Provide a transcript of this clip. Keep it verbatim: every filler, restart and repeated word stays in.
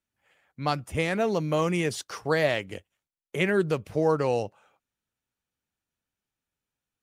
Montana Lemonious Craig entered the portal